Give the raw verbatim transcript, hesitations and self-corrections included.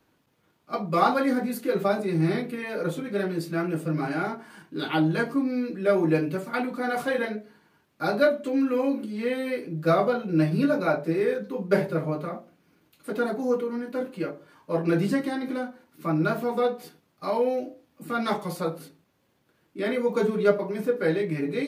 अब बाद वाली हदीस के अल्फाज ये हैं कि रसूल करीम इस्लाम ने फरमाया लअल्लकुम लौ लन तफ़अलू कान खैरन, अगर तुम लोग ये गावल नहीं लगाते तो बेहतर होता। फतरकूहु, तो उन्होंने तर्क किया, और नतीजा क्या निकला? फनफ़दत औ फनक़सत, यानी वो खजूर या पकने से पहले गिर गई